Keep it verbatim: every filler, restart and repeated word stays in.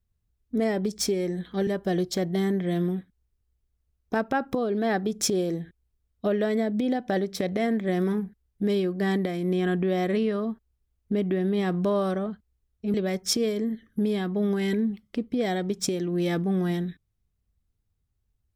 Me abicel olo pa lucaden remo. Papa Paul me abicel olonyo abila pa lucaden remo me Uganda i nino dwe aryo me dwe me aboro ilib acel mia abungwen ki pyera abicel wiye abungwen.